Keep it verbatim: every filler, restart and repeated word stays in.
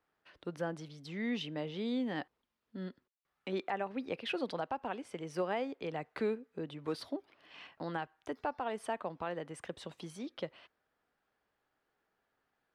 D'autres individus, j'imagine. Mmh. Et alors oui, il y a quelque chose dont on n'a pas parlé, c'est les oreilles et la queue euh, du bosseron. On n'a peut-être pas parlé de ça quand on parlait de la description physique.